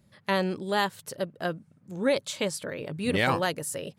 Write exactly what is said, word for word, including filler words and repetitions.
and left a, a rich history, a beautiful yeah. legacy.